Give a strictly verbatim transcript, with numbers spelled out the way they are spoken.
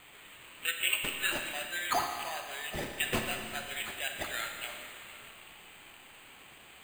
The date of his mother's, father's, and stepmother's death are unknown.